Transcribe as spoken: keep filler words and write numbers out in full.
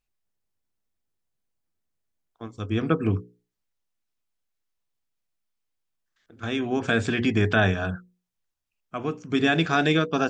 कौन सा, बीएमडब्ल्यू? भाई वो फैसिलिटी देता है यार। अब वो बिरयानी खाने के बाद पता